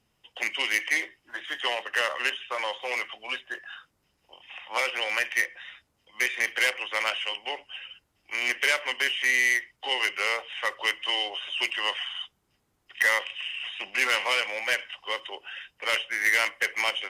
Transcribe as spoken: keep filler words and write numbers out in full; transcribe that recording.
културите. Действително така, липсата на основни футболисти в важни моменти беше неприятно за нашия отбор. Неприятно беше и ковида, това, което се случи в така сублимен вален момент, когато трябваше да изиграем пет мача